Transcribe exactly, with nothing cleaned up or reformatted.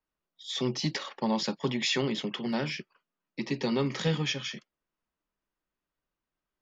Son titre pendant sa production et son tournage était un homme très recherché.